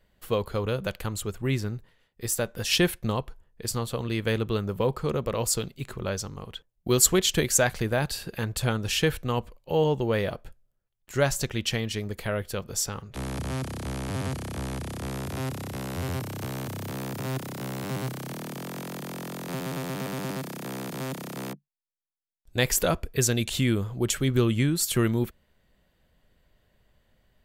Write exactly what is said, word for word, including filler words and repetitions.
vocoder that comes with Reason is that the shift knob is not only available in the vocoder but also in equalizer mode. We'll switch to exactly that and turn the shift knob all the way up, drastically changing the character of the sound. Next up is an E Q, which we will use to remove